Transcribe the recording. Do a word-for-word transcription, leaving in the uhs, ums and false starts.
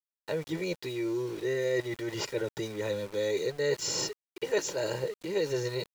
I'm giving it to you, then you do this kind of thing behind my back, and that's, it hurts lah, it hurts, doesn't it?